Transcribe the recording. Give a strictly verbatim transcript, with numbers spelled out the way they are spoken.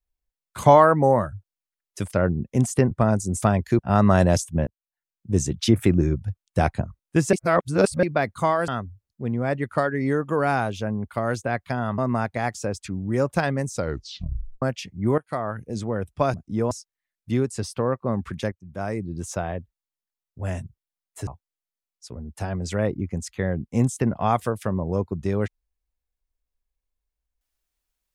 car more. To start an instant funds and find Coop online estimate, visit jiffy lube dot com. This is made by Cars. When you add your car to your garage on cars dot com, unlock access to real-time insights how much your car is worth. Plus, you'll view its historical and projected value to decide when to sell. So when the time is right, you can secure an instant offer from a local dealer.